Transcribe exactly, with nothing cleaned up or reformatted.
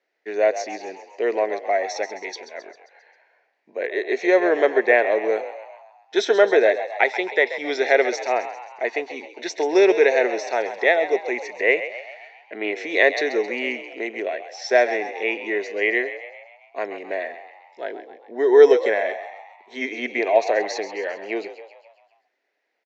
Because that season, third longest by a second baseman ever. But if you ever remember Dan Uggla, just remember that I think that he was ahead of his time. I think he just a little bit ahead of his time. If Dan Uggla played today, I mean, if he entered the league maybe like seven, eight years later, I mean, man, like we're we're looking at he he'd be an all-star every single year. I mean, he was a